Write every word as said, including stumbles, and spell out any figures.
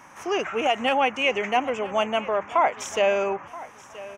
fluke. We had no idea. Their numbers are one number apart. So